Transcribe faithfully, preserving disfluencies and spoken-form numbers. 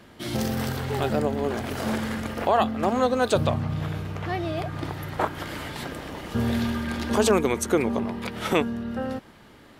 あ、なるほど。あら、なんもなくなっちゃった。何？カジノでも作るのかな。